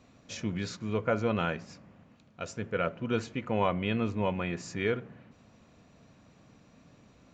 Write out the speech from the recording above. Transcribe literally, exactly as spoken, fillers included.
chuviscos ocasionais. As temperaturas ficam amenas no amanhecer